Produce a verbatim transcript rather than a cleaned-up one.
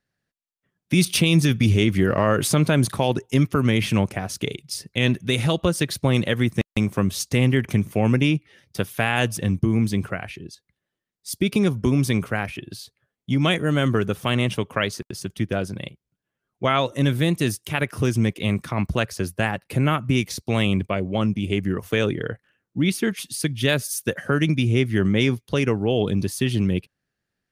These chains of behavior are sometimes called informational cascades, and they help us explain everything from standard conformity to fads and booms and crashes. Speaking of booms and crashes, you might remember the financial crisis of two thousand eight. While an event as cataclysmic and complex as that cannot be explained by one behavioral failure, research suggests that herding behavior may have played a role in decision-making